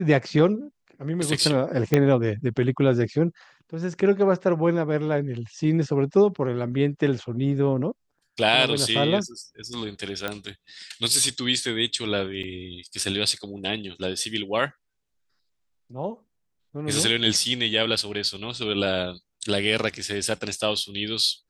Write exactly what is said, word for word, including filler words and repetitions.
de acción. A mí me gusta sí. el género de, de películas de acción. Entonces creo que va a estar buena verla en el cine, sobre todo por el ambiente, el sonido, ¿no? Claro, sí, eso es, eso es lo interesante. No sé si tuviste, de hecho, la de que salió hace como un año, la de Civil War. ¿No? No, no, Esa no. salió en el cine y habla sobre eso, ¿no? Sobre la, la guerra que se desata en Estados Unidos